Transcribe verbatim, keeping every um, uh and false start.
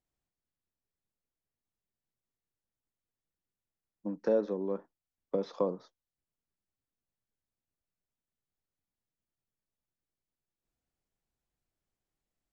ممتاز والله. كويس خالص.